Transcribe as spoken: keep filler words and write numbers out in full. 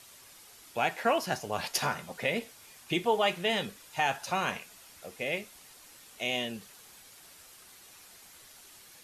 Black Curls has a lot of time, okay? People like them have time, okay? And